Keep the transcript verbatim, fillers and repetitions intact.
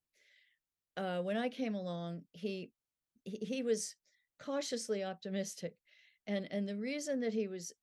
Uh, when I came along, he, he he was cautiously optimistic. And and the reason that he was